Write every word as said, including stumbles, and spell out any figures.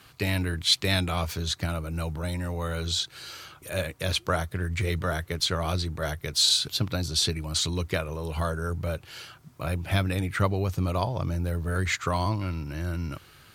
standard standoff is kind of a no-brainer, whereas S bracket or J brackets or Aussie brackets, sometimes the city wants to look at it a little harder, but I haven't any trouble with them at all. I mean, they're very strong and, and